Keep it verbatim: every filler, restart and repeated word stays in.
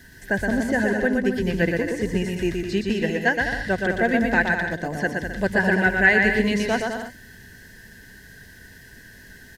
समस्या पनि देखिने गरेको सिडनी स्थित जीपी रहेका डाक्टर प्रवीण पाठक बताउँछन्। बच्चाहरूमा प्राय देखिने स्वास्थ्य